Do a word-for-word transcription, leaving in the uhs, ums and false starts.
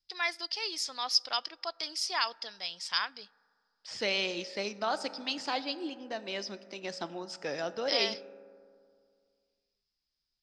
Mais do que isso, o nosso próprio potencial também, sabe? Sei, sei. Nossa, que mensagem linda mesmo que tem essa música. Eu É. adorei.